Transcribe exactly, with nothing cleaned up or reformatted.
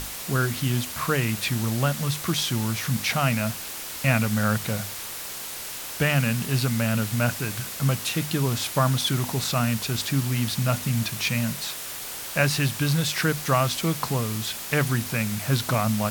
where he is prey to relentless pursuers from China and America. Bannon is a man of method, a meticulous pharmaceutical scientist who leaves nothing to chance. As his business trip draws to a close, everything has gone like